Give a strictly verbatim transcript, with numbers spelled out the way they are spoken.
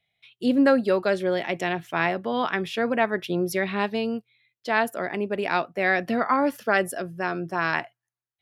Even though yoga is really identifiable, I'm sure whatever dreams you're having, Jess, or anybody out there, there are threads of them that